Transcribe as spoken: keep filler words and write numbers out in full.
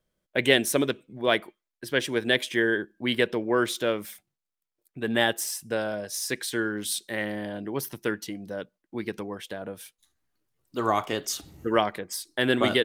again, some of the, like, especially with next year, we get the worst of the Nets, the Sixers, and what's the third team that we get the worst out of? The Rockets. The Rockets. And then but, we get